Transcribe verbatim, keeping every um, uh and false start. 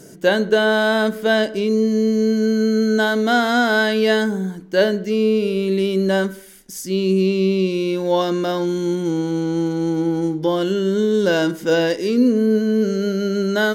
اهتدى فإنما يهتدي لنفسه ومن ضل فإنما